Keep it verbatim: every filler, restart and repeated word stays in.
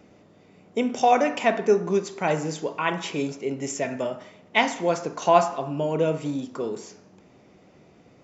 imported capital goods prices were unchanged in December as was the cost of motor vehicles